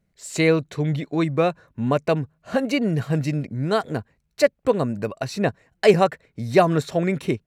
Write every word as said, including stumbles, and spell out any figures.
ꯁꯦꯜ-ꯊꯨꯝꯒꯤ ꯑꯣꯏꯕ ꯃꯇꯝ ꯍꯟꯖꯤꯟ ꯍꯟꯖꯤꯟ ꯉꯥꯛꯅ ꯆꯠꯄ ꯉꯝꯗꯕ ꯑꯁꯤꯅ ꯑꯩꯍꯥꯛ ꯌꯥꯝꯅ ꯁꯥꯎꯅꯤꯡꯈꯤ ꯫